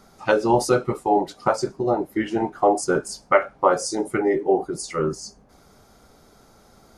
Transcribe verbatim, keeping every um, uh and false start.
Has also performed classical and fusion concerts backed by symphony orchestras.